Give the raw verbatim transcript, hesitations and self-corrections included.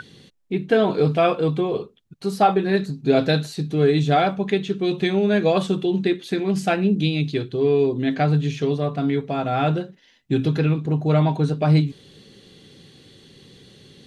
Então, eu tava, eu tô, tu sabe, né? Tu, até tu citou aí já, porque tipo, eu tenho um negócio, eu tô um tempo sem lançar ninguém aqui. Eu tô, minha casa de shows, ela tá meio parada, e eu tô querendo procurar uma coisa para